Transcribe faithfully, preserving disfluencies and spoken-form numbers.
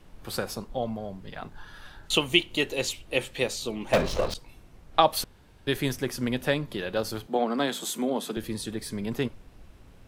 processen om och om igen. Så vilket F P S som helst alltså? Absolut. Det finns liksom inget tänk i det. Alltså, banorna är så små så det finns ju liksom ingenting